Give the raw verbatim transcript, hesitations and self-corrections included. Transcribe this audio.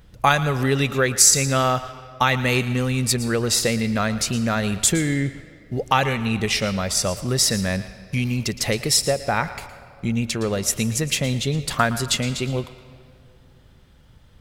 I'm a really great singer. I made millions in real estate in nineteen ninety-two. I don't need to show myself. Listen, man, you need to take a step back. You need to realize things are changing. Times are changing. Look,